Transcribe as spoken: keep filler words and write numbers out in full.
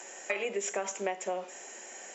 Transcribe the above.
widely discussed matter.